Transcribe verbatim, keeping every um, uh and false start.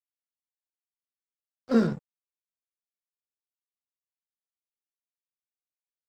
Hã.